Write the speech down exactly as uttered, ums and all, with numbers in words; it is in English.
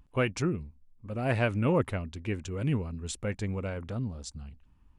"Quite true, but I have no account to give to anyone respecting what I have done last night."